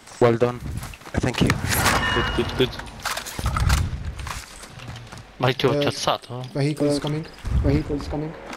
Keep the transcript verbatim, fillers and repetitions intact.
Well done. Thank you. Good, good, good. Might you have uh, just sat, huh? Vehicle is coming. Vehicle is coming.